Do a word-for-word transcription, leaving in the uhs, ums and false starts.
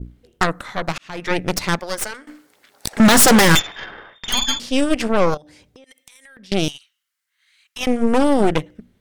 our carbohydrate metabolism. Muscle mass plays a huge role in energy, in mood,